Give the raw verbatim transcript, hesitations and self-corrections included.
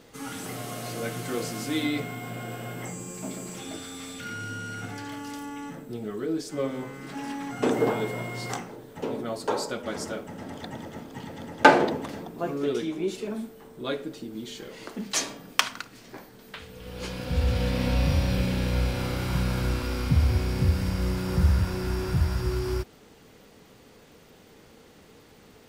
So that controls the Z. You can go really slow, really fast. You can also go step by step. Like really the T V cool show? Stuff. Like the T V show.